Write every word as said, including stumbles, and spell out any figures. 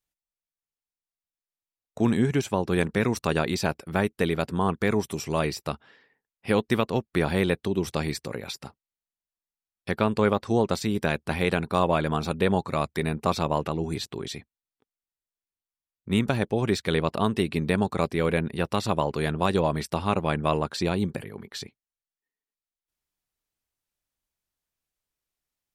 Kun Yhdysvaltojen perustajaisät väittelivät maan perustuslaista, he ottivat oppia heille tutusta historiasta. He kantoivat huolta siitä, että heidän kaavailemansa demokraattinen tasavalta luhistuisi. Niinpä he pohdiskelivat antiikin demokratioiden ja tasavaltojen vajoamista harvainvallaksi ja imperiumiksi.